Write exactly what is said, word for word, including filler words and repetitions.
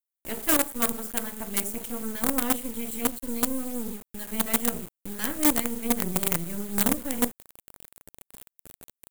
Eu tenho uma música na cabeça que eu não acho de jeito nenhum. Na verdade, eu, na verdade, verdadeira, eu não parei.